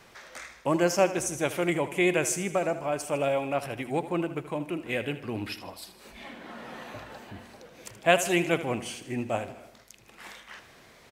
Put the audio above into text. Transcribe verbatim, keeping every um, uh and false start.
Und deshalb ist es ja völlig okay, dass sie bei der Preisverleihung nachher die Urkunde bekommt und er den Blumenstrauß. Herzlichen Glückwunsch Ihnen beiden.